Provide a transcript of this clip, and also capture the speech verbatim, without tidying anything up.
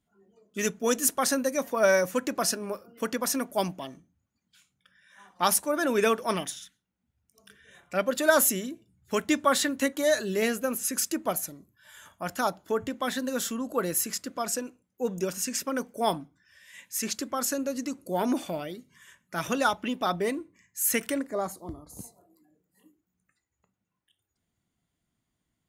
যদি পঁয়ত্রিশ পার্সেন্ট থেকে ফোর্টি পার্সেন্ট ফোর্টি পার্সেন্ট কম পান, পাস করবেন উইদাউট অনার্স। তারপর চলে আসি ফোর্টি পার্সেন্ট থেকে লেস দ্যান সিক্সটি পার্সেন্ট, অর্থাৎ ফোর্টি পার্সেন্ট থেকে শুরু করে সিক্সটি পার্সেন্ট অবধি, অর্থাৎ সিক্সটি পার্সেন্ট কম, সিক্সটি পার্সেন্টটা যদি কম হয় তাহলে আপনি পাবেন সেকেন্ড ক্লাস অনার্স।